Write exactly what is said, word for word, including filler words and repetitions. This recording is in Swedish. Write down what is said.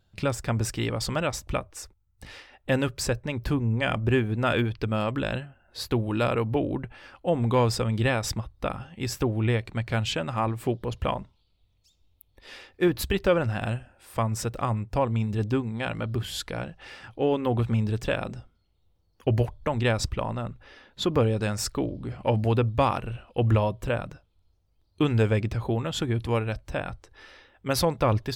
Niklas kan beskrivas som en rastplats. En uppsättning tunga, bruna utemöbler, stolar och bord omgavs av en gräsmatta i storlek med kanske en halv fotbollsplan. Utspritt över den här fanns ett antal mindre dungar med buskar och något mindre träd. Och bortom gräsplanen så började en skog av både barr och bladträd. Undervegetationen såg ut att vara rätt tät, men sånt alltid